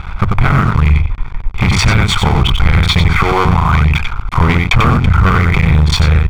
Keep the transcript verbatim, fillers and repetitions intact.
Apparently, he set his goals passing through her mind, for he turned to her again and said,